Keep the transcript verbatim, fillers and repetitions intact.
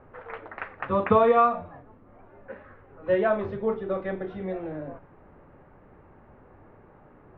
Do doja dhe jam i sigurt që do kem pëlqimin